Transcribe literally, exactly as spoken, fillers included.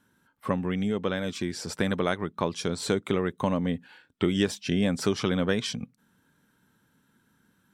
From renewable energy, sustainable agriculture, circular economy to E S G and social innovation.